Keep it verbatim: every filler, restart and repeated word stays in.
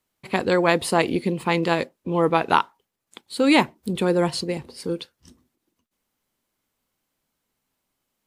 check out their website, you can find out more about that. So yeah, enjoy the rest of the episode.